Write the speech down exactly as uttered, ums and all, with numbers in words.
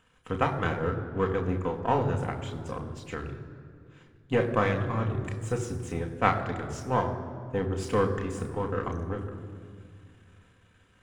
For that matter, were illegal all his actions on this journey. Yet by an odd inconsistency of fact against law, they restored peace and order on the river.